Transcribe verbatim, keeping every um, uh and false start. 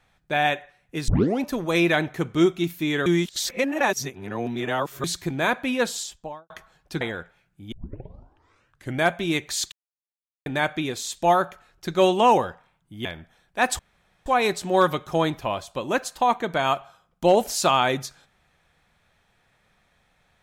that is going to wait on Kabuki Theater. Can that be a spark to fire? Can that be ex- Can that be a spark to go lower? Yeah. That's why it's more of a coin toss. But let's talk about both sides